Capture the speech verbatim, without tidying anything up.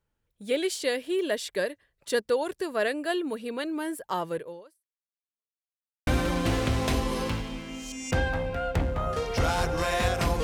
ییٚلہِ شٲہی لشکر چتور تہٕ ورنگل مُہمن منٛز آوُر اوس۔